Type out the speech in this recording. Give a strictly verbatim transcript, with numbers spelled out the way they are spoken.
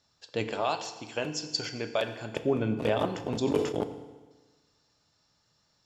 der Grat die Grenze zwischen den beiden Kantonen Bern und Solothurn.